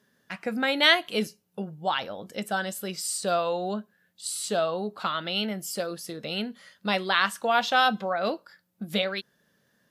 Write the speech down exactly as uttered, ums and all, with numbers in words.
back of my neck is wild. It's honestly so, so calming and so soothing. My last gua sha broke very